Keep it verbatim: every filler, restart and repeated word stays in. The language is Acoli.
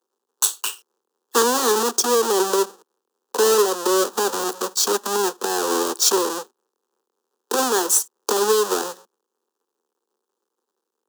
Aneno tye lalub kor ladwo ot me cik me apar wiye acel, Thomas Tayeba.